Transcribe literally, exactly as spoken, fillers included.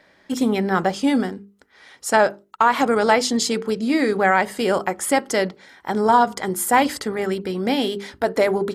seeking another human. So I have a relationship with you where I feel accepted and loved and safe to really be me, but there will be